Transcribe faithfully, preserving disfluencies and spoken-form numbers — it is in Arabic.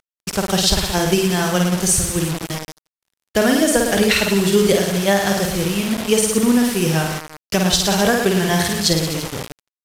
التقى الشحاذين والمتسولين. تميزت أريحة بوجود أغنياء كثيرين يسكنون فيها، كما اشتهرت بالمناخ الجيد.